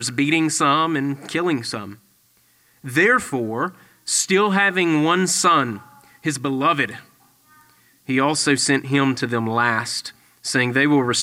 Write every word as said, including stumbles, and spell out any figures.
beating some and killing some. Therefore, still having one son, his beloved, he also sent him to them last, saying, they will receive